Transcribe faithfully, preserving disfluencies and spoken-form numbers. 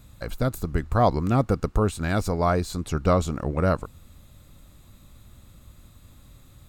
That's the big problem. Not that the person has a license or doesn't or whatever.